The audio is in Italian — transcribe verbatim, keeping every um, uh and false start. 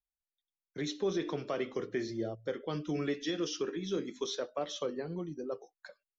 Rispose con pari cortesia, per quanto un leggero sorriso gli fosse apparso agli angoli della bocca.